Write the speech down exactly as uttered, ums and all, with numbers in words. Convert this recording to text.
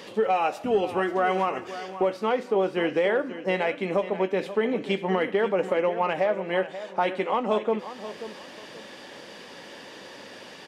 uh, stools right where I want them. What's nice though is they're there, and I can hook them with that spring and keep them right there, but if I don't want to have them there, I can unhook them